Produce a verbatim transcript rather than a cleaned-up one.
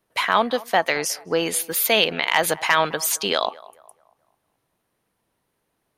pound of feathers weighs the same as a pound of steel.